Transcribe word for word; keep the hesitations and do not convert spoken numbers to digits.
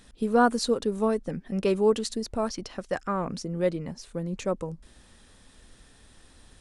He rather sought to avoid them, and gave orders to his party to have their arms in readiness for any trouble.